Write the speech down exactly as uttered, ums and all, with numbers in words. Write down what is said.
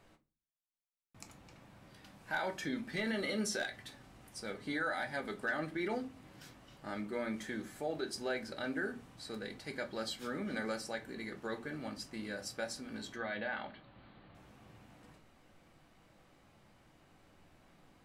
How to pin an insect. So here I have a ground beetle. I'm going to fold its legs under so they take up less room and they're less likely to get broken once the uh, specimen is dried out.